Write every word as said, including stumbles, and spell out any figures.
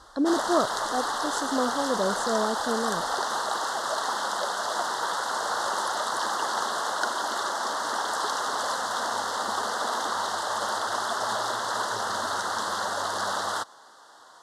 I'm in a book, but this is my holiday, so I came out.